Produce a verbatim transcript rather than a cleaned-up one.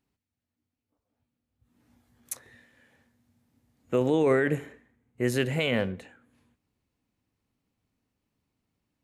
The Lord is at hand.